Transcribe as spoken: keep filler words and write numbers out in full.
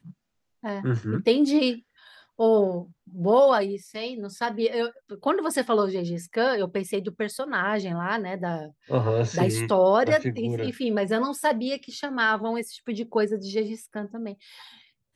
É, Uhum. entendi. Oh, boa isso, hein? Não sabia. Eu- quando você falou Gengis Khan, eu pensei do personagem lá, né? Da, Aham, da sim. Da história, en- figura. enfim, mas eu não sabia que chamavam esse tipo de coisa de Gengis Khan também.